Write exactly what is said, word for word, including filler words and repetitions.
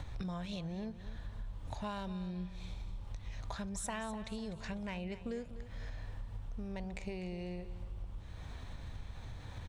หมอเห็นความความเศร้าที่อยู่ข้างในลึกๆมันคือ